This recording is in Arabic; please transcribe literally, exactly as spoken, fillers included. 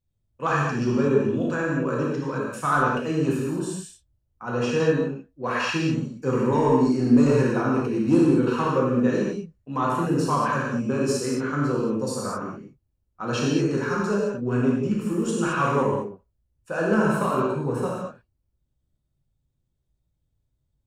راحت لجُبير بن مُطعم وقالت له: "أدفع لك أي فلوس علشان وحشي الرامي الماهر اللي عندك اللي بيرمي بالحربة من بعيد." هم عارفين إن صعب حد يبارز سيدنا حمزة وينتصر عليه، علشان يقتل حمزة وهندّيك فلوس نحرّره. فقال لها: "ثأرِك هو ثأري."